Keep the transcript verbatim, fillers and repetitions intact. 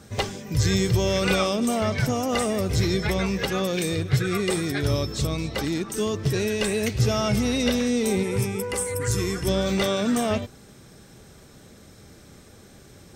জীবননাথ জীবন্ত এটি অছন্তি তোতে চাহি জীবননাথ।